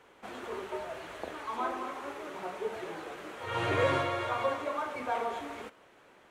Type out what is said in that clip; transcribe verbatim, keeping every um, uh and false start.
আমার মনে হয় ভাগ্য ছিল।